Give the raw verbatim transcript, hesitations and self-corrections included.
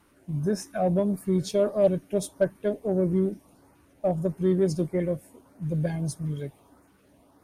This album featured a retrospective overview of the previous decade of the band's music.